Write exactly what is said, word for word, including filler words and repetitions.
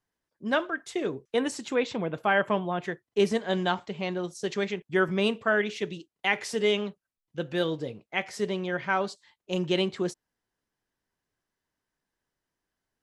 Number two, in the situation where the fire foam launcher isn't enough to handle the situation, your main priority should be exiting the building, exiting your house, and getting to a